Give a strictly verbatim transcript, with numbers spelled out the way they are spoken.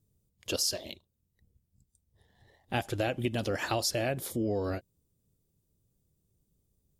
Just saying. After that, we get another house ad for